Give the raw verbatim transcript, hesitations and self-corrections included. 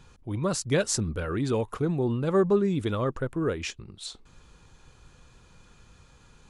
We must get some berries or Clem will never believe in our preparations.